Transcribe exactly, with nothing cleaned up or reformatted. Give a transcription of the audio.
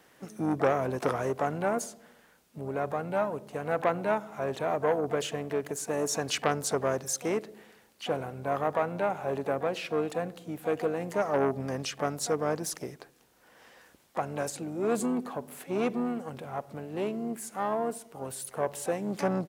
über alle drei Bandhas, Mula Bandha, Uddiyana Bandha, halte aber Oberschenkelgesäß entspannt, soweit es geht. Jalandhara Bandha, halte dabei Schultern, Kiefergelenke, Augen entspannt, soweit es geht. Bandhas lösen, Kopf heben und atme links aus, Brustkorb senken,